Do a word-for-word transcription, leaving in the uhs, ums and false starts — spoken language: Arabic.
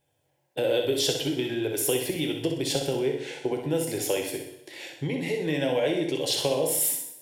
آآ بالشت بال بالصيفية بتضبّي شتوي وبتنزّلي صيفي. مين هن نوعية الأشخاص